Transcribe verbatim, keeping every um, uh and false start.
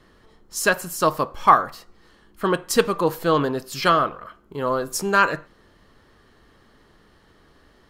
sets itself apart from a typical film in its genre. You know, it's not a